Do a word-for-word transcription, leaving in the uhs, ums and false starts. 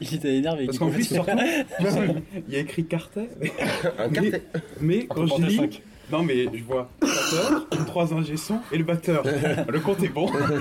Il était énervé. Parce qu'en plus, surtout, il y a écrit Carter. Un Carter. Mais, mais quand je lis... cinq. Non mais je vois le batteur, trois ingé son et le batteur. Le compte est bon.